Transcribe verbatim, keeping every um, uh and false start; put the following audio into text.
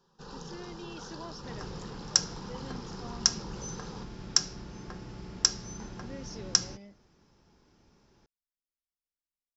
普通に過ごしてるの全然使わないんでですよね。